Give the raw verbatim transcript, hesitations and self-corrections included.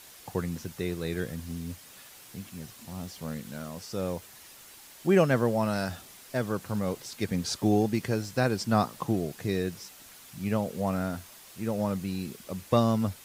recording this a day later, and he thinking his class right now. So we don't ever want to ever promote skipping school because that is not cool, kids. You don't want to you don't want to be a bum